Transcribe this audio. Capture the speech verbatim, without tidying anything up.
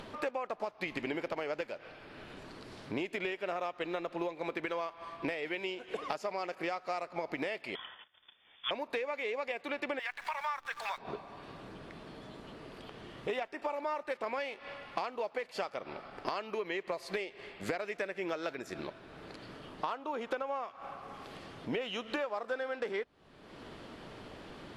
බවට පත් වී තිබෙන මේක තමයි වැදගත්. නීති ලේඛන හරහා පෙන්වන්න පුළුවන්කම තිබෙනවා නෑ එවැනි අසමාන ක්‍රියාකාරකම අපි නෑ කිය. නමුත් ඒ වගේ ඒ වගේ ඇතුලේ තිබෙන යටි පරමාර්ථය කුමක්ද? ඒ යටි පරමාර්ථය තමයි ආණ්ඩුව අපේක්ෂා කරනවා. ආණ්ඩුව මේ ප්‍රශ්නේ වැරදි තැනකින් අල්ලගෙන සිටිනවා. ආණ්ඩුව හිතනවා මේ යුද්ධය වර්ධනය වෙන්න හේතු